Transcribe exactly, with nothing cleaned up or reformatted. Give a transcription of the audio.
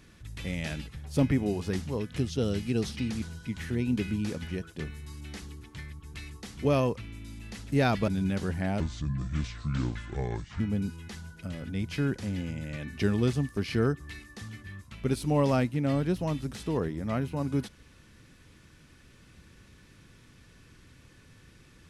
And some people will say, well, because, uh, you know, Steve, you, you're trained to be objective. Well, yeah, but it never has in the history of uh, human uh, nature and journalism, for sure. But it's more like, you know, I just want a good story. You know, I just want a good